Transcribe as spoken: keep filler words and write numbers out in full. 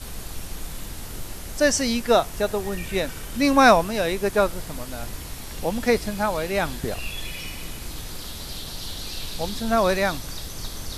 这是一个叫做问卷。另外，我们有一个叫做什么呢？我们可以称它为量表。我们称它为量表。